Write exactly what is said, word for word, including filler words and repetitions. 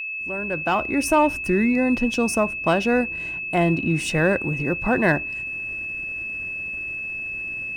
learned about yourself through your intentional self-pleasure, and you share it with your partner.